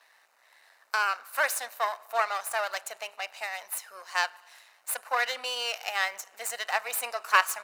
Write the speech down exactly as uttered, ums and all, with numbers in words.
Um, first and fo- foremost, I would like to thank my parents who have supported me and visited every single classroom